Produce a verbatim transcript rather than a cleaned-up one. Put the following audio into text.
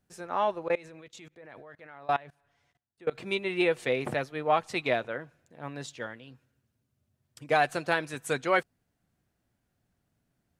and all the ways in which you've been at work in our life, to a community of faith as we walk together on this journey. God, sometimes it's a joyful